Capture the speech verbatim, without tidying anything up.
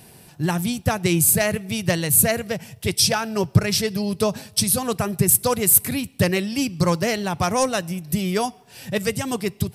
la vita dei servi, delle serve che ci hanno preceduto. Ci sono tante storie scritte nel libro della parola di Dio e vediamo che tutte